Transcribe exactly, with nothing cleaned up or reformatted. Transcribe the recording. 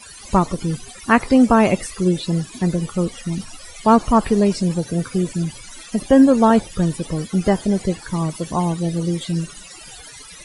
property, acting by exclusion and encroachment, while population was increasing, has been the life principle and definitive cause of all revolutions.